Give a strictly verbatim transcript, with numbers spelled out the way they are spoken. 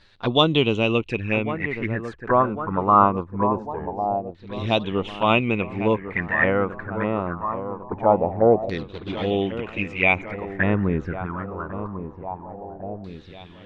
I wondered as I looked at him if he had sprung from a line of ministers, if he had the refinement of look and air of command, which are the heritage of the old ecclesiastical families of New England.